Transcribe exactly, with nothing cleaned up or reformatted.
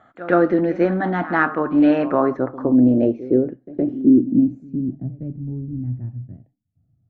Doeddwn nhw ddim yn adnabod neb oedd o'r cwmni neithiwr, felly nes i yfed mwy nag arfer.